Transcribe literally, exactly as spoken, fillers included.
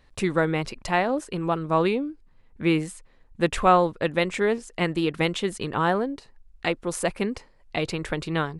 two romantic tales in one volume, viz. The Twelve Adventurers and the Adventures in Ireland, April second, eighteen twenty-nine.